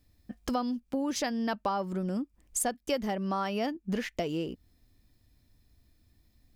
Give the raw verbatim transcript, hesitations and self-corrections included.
ತ್ವಂ ಪೂಷನ್ನಪಾವೃಣು ಸತ್ಯಧರ್ಮಾಯ ದೃಷ್ಟಯೇ।